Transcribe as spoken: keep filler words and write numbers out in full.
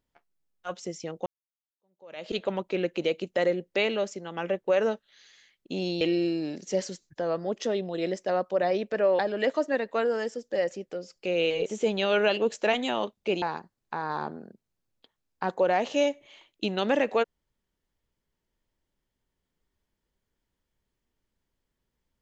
obsesión con, con Coraje y como que le quería quitar el pelo, si no mal recuerdo. Y él se asustaba mucho y Muriel estaba por ahí, pero a lo lejos me recuerdo de esos pedacitos que ese señor, algo extraño, quería a, a Coraje y no me recuerdo